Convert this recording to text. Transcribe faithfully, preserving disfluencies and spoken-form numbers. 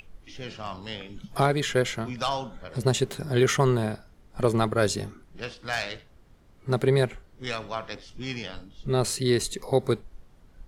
Авишеша значит лишенное разнообразия. Например, у нас есть опыт